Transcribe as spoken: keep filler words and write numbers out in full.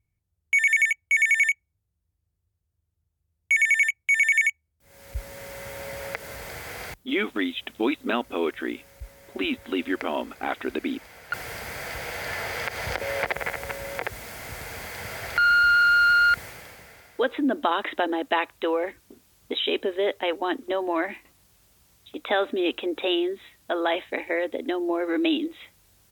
You've reached Voicemail Poetry. Please leave your poem after the beep. What's in the box by my back door? The shape of it I want no more. She tells me it contains a life for her that no more remains.